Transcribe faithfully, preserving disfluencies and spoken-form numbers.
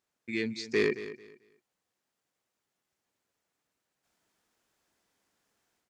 Games थे।